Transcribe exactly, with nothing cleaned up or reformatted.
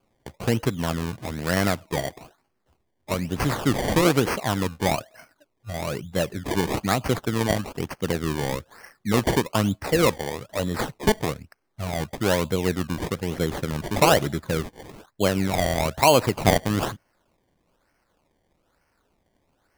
printed money and ran up debt. And this is the service on the debt uh, that exists not just in the United States but everywhere, makes it unpayable and is crippling uh, to our ability to do civilization and society, because when uh, politics happens,